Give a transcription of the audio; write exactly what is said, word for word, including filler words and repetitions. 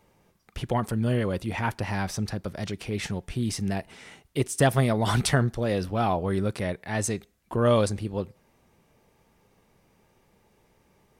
people aren't familiar with, you have to have some type of educational piece, and that it's definitely a long-term play as well, where you look at as it grows and people